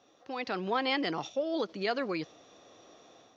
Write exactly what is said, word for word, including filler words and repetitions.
point on one end and a hole at the other where you